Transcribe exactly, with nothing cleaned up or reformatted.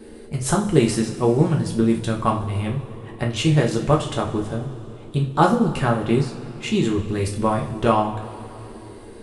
In some places, a woman is believed to accompany him, and she has a buttertub with her. In other localities, she is replaced by a dog.